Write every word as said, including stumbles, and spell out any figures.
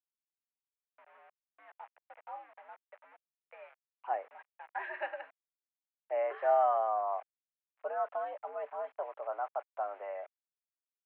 はい。えー、じゃあ、それはためあんまり試したことがなかったので、